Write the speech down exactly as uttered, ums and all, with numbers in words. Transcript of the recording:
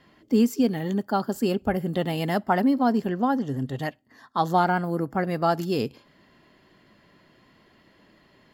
தேசிய நலனுக்காக செயல்படுகின்றன என பழமைவாதிகள் வாதிடுகின்றனர். அவ்வாறான ஒரு பழமைவாதியே